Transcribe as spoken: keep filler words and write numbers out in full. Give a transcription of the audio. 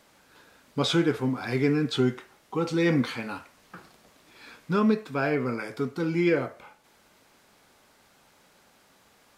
Man sollte vom eigenen Zeug gut leben können. Nur mit Weiberleut und der Liebe